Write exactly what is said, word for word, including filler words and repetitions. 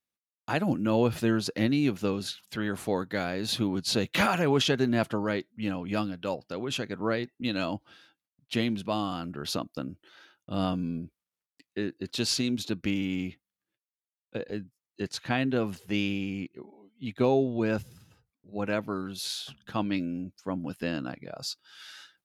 I don't know if there's any of those three or four guys who would say, "God, I wish I didn't have to write, you know, young adult. I wish I could write, you know, James Bond or something." Um, it it just seems to be i it it's kind of the you go with whatever's coming from within, I guess.